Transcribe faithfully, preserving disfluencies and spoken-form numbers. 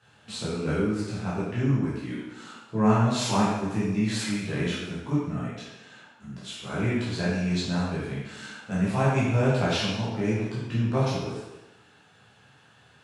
so loath to have ado with you, for I must fight within these three days with a good knight, and as valiant as any is now living, and if I be hurt I shall not be able to do butter with.